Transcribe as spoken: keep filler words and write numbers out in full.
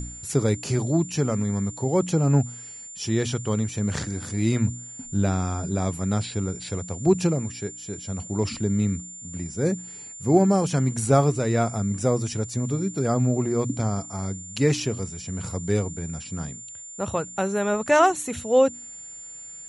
חוסר ההיכרות שלנו עם המקורות שלנו, שיש הטוענים שהם הכרחיים לה, להבנה של, של התרבות שלנו, ש, ש, שאנחנו לא שלמים בלי זה. והוא אמר שהמגזר הזה היה, המגזר הזה של הציונות הדתית היה אמור להיות הגשר הזה שמחבר בין השניים. נכון. אז מבקר הספרות